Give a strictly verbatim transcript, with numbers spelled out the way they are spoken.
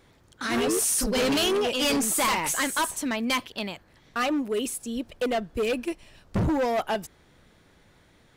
I'm, I'm swimming in sex. I'm up to my neck in it. I'm waist deep in a big pool of